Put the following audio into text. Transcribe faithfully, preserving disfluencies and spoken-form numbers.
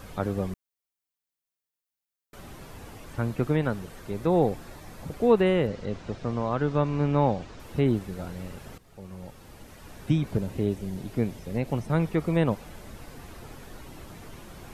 アルバムさんきょくめなんですけど、ここで、えっと、そのアルバムのフェーズがね、このディープなフェーズに行くんですよね。このさんきょくめの